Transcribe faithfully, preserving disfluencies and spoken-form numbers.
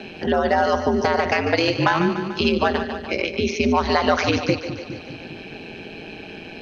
logrado juntar acá en Brickman y bueno, eh, hicimos la logística.